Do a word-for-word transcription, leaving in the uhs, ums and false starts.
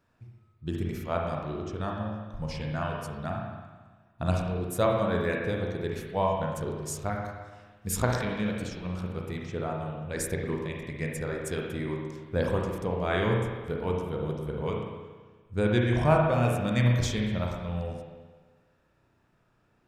בלתי נפרד מהבריאות שלנו, כמו שינה או תזונה. אנחנו עוצבנו על ידי הטבע כדי לפרוח באמצעות משחק. משחק חיוני לכישורים החברתיים שלנו, להסתגלות, לאינטליגנציה, ליצירתיות, ליכולת לפתור בעיות ועוד ועוד ועוד. ובמיוחד בזמנים הקשים שאנחנו